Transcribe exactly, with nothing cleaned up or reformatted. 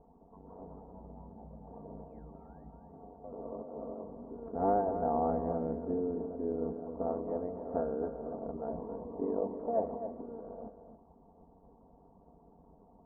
Alright, now all I'm gonna do is do without getting hurt, and I should be okay.